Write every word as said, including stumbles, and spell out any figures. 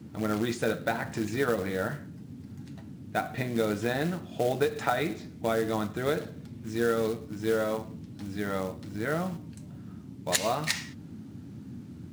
I'm going to reset it back to zero here. That pin goes in, hold it tight while you're going through it. Zero, zero, zero, zero. Voila.